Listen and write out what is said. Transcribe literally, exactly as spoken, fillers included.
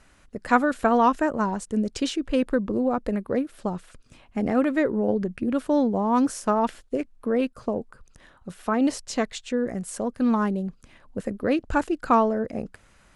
The cover fell off at last, and the tissue paper blew up in a great fluff, and out of it rolled a beautiful, long, soft, thick gray cloak of finest texture and silken lining, with a great puffy collar and